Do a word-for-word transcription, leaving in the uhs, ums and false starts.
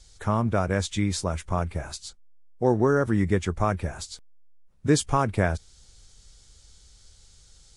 com.sg slash podcasts. Or wherever you get your podcasts. This podcast